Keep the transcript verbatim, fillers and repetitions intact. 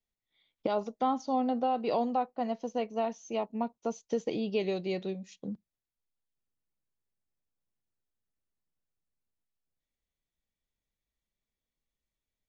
Yazdıktan sonra da bir on dakika nefes egzersizi yapmak da strese iyi geliyor diye duymuştum.